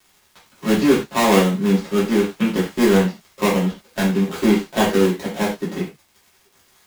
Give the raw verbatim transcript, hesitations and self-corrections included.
Reduced power means reduced interference current and increased battery capacity.